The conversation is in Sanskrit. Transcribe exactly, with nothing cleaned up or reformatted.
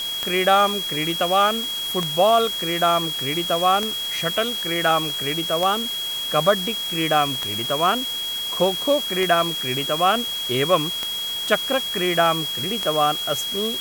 क्रीडां क्रीडितवान् फुट्बाल् क्रीडां क्रीडितवान् शटल् क्रीडां क्रीडितवान् कबड्डि क्रीडां क्रीडितवान् खोखो क्रीडां क्रीडितवान् एवं चक्रक्रीडां क्रीडितवान् अस्मि